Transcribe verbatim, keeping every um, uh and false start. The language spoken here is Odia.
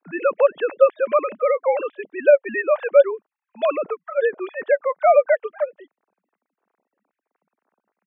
ଦିନ ପର୍ଯ୍ୟନ୍ତ ସେମାନଙ୍କର କୌଣସି ପିଲାପିଲି ନ ହେବାରୁ ମନ ଦୁଃଖରେ ଦୁହେଁ ଯାକ କାଳ କାଟୁଥାନ୍ତି।